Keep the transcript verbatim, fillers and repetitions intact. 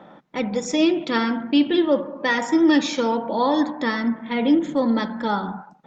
At the same time, people were passing my shop all the time, heading for Mecca.